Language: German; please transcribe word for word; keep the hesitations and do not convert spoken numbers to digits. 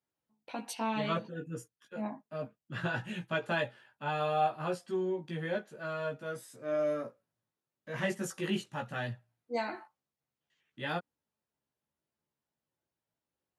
Ja, Partei, d das ja. äh, Partei. Äh, hast du gehört, äh, dass, äh heißt das Gericht Partei? Ja. Ja.